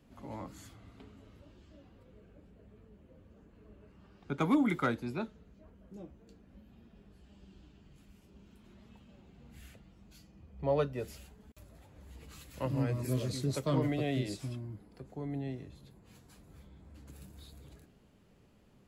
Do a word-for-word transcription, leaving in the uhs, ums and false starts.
Класс. Это вы увлекаетесь, да? Да. Молодец. Ага, ну, это даже такое у меня есть. Такое у меня есть.